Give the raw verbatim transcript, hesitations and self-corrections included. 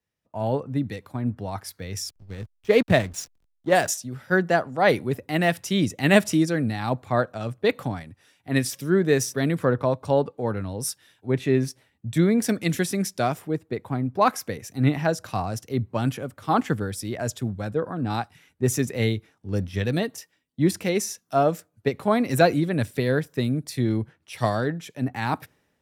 all the Bitcoin block space with JPEGs. Yes, you heard that right, with N F Ts. N F Ts are now part of Bitcoin. And it's through this brand new protocol called Ordinals, which is doing some interesting stuff with Bitcoin block space. And it has caused a bunch of controversy as to whether or not this is a legitimate use case of Bitcoin. Is that even a fair thing to charge an app